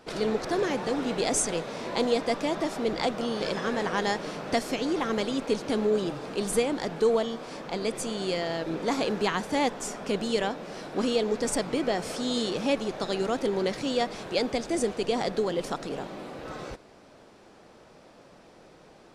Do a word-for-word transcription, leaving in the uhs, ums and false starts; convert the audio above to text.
للمجتمع الدولي بأسره أن يتكاتف من أجل العمل على تفعيل عملية التمويل، إلزام الدول التي لها انبعاثات كبيرة وهي المتسببة في هذه التغيرات المناخية بأن تلتزم تجاه الدول الفقيرة.